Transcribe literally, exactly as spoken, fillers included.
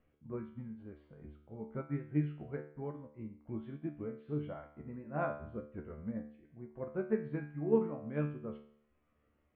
dois mil e dezesseis, colocando em risco o retorno, inclusive de doenças já eliminadas anteriormente. O importante é dizer que houve um aumento das